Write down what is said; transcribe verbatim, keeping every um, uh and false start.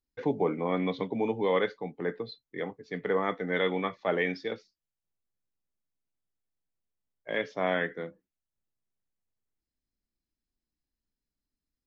fútbol, ¿no? No son como unos jugadores completos, digamos que siempre van a tener algunas falencias. Exacto.